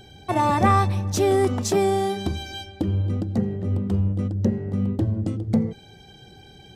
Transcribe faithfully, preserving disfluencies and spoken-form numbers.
ララチューチュー。